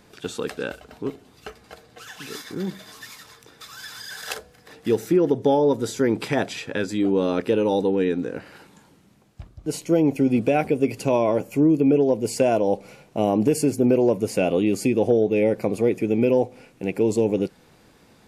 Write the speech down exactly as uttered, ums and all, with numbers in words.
just like that. Whoop. You'll feel the ball of the string catch as you uh, get it all the way in there. The string through the back of the guitar, through the middle of the saddle. Um, this is the middle of the saddle. You'll see the hole there. It comes right through the middle, and it goes over the